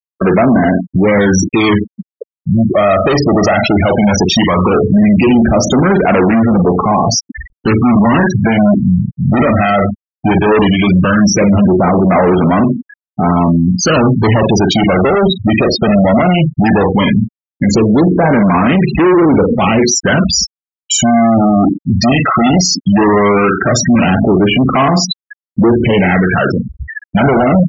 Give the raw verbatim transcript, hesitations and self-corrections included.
have done that was if uh, Facebook was actually helping us achieve our goal, meaning getting customers at a reasonable cost. If we weren't, then we don't have the ability to just burn seven hundred thousand dollars a month. Um, so they helped us achieve our goals. We kept spending more money. We both win. And so with that in mind, here are really the five steps to decrease your customer acquisition cost with paid advertising. Number one,